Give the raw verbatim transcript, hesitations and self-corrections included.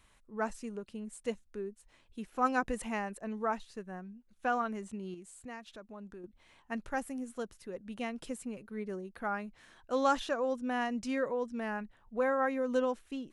rusty-looking, stiff boots. He flung up his hands and rushed to them, fell on his knees, snatched up one boot, and pressing his lips to it, began kissing it greedily, crying, "Elisha, old man, dear old man, where are your little feet?"